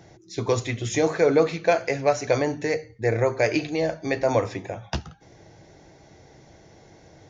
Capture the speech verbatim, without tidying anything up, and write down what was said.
Su constitución geológica es básicamente de roca ígnea metamórfica.